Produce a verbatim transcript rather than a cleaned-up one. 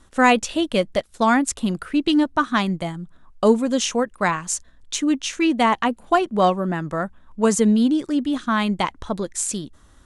for I take it that Florence came creeping up behind them, over the short grass, to a tree that, I quite well remember, was immediately behind that public seat.